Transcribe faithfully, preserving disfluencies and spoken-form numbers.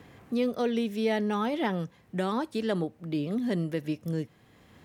Nhưng Olivia nói rằng đó chỉ là một điển hình về việc người